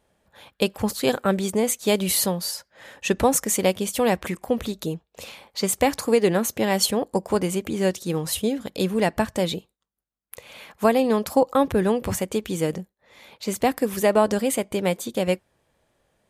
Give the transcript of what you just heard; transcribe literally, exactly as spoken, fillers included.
et construire un business qui a du sens? Je pense que c'est la question la plus compliquée. J'espère trouver de l'inspiration au cours des épisodes qui vont suivre et vous la partager. Voilà une intro un peu longue pour cet épisode. J'espère que vous aborderez cette thématique avec